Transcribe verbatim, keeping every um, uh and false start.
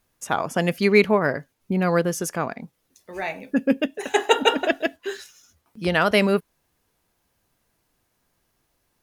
house. And if you read horror, you know where this is going. Right. You know, they move